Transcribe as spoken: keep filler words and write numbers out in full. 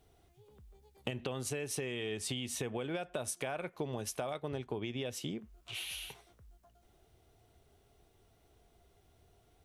Entonces, eh, si se vuelve a atascar como estaba con el COVID y así, pues,